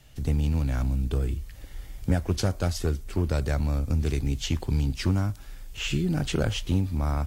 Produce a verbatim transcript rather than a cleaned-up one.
de minune amândoi. Mi-a cruțat astfel truda de a mă îndeletnici cu minciuna și în același timp m-a